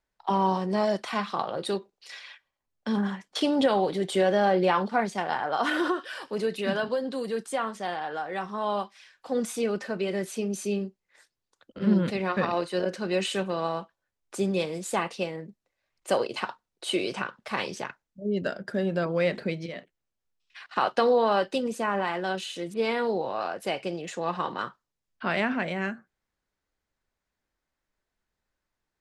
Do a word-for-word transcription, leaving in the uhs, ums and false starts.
哦，那太好了，就嗯，听着我就觉得凉快儿下来了，我就觉得温度就降下来了，然后空气又特别地清新。嗯，嗯，非常好，对。我觉得特别适合今年夏天走一趟，去一趟，看一下。可以的可以的，我也推荐。好，等我定下来了时间，我再跟你说好吗？好呀好呀。